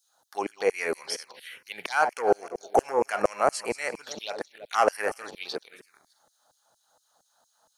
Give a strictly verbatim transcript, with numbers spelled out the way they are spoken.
πολύ περίεργο. Γενικά το, ο κόμμο κανόνας είναι με τους μιλάτε. Α, δεν χρειάζεται να μιλήσετε.